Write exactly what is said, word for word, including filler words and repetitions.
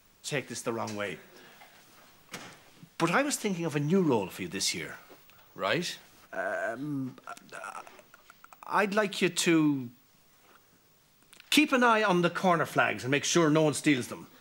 take this the wrong way, but I was thinking of a new role for you this year. Right. Um, I'd like you to keep an eye on the corner flags and make sure no one steals them.